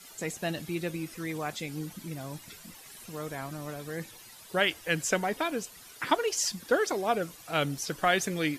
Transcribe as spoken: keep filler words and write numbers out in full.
I spent at B W three watching, you know, Throwdown or whatever. Right. And so my thought is, how many, there's a lot of um, surprisingly